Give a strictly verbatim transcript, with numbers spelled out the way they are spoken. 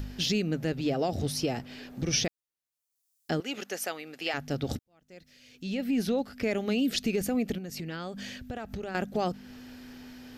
regime da Bielorrússia. Bruxelas a libertação imediata do repórter e avisou que quer uma investigação internacional para apurar qual